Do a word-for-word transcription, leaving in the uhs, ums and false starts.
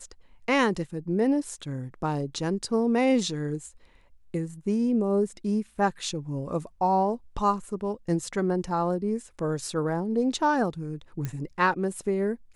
and if administered by gentle measures, is the most effectual of all possible instrumentalities for surrounding childhood with an atmosphere